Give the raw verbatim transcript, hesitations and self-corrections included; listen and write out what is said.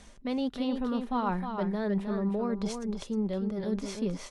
Many came from afar, but none from a more distant kingdom than Odysseus.